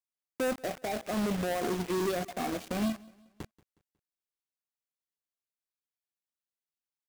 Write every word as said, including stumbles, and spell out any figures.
effect on the ball is really astonishing.